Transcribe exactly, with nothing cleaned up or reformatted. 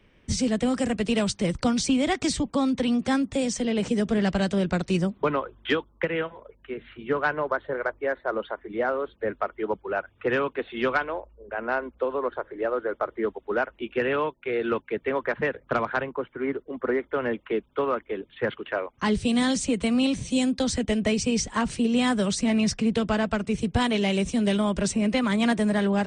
Si la tengo que repetir a usted, ¿considera que su contrincante es el elegido por el aparato del partido? Bueno, yo creo que si yo gano va a ser gracias a los afiliados del Partido Popular. Creo que si yo gano, ganan todos los afiliados del Partido Popular, y creo que lo que tengo que hacer, trabajar en construir un proyecto en el que todo aquel sea escuchado. Al final, siete mil ciento setenta y seis afiliados se han inscrito para participar en la elección del nuevo presidente. Mañana tendrá lugar